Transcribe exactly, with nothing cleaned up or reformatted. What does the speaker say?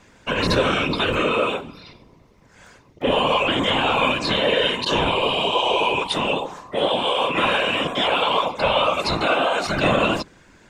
我们要解救主，我们要各自各自各自。